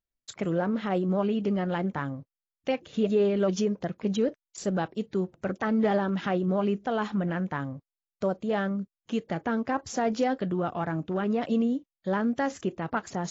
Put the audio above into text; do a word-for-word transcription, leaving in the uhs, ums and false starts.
Kerulam Hai Moli dengan lantang. Tek Hye Lojin terkejut, sebab itu pertanda Lam Hai Moli telah menantang. Totiang, kita tangkap saja kedua orang tuanya ini, lantas kita paksa